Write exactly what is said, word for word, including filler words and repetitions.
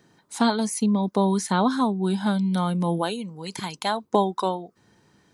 法律事務部稍後會向內務委員會提交報告